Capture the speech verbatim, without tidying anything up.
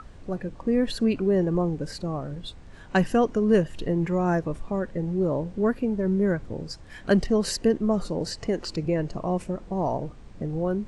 Like a clear sweet wind among the stars, I felt the lift and drive of heart and will working their miracles, until spent muscles tensed again to offer all in one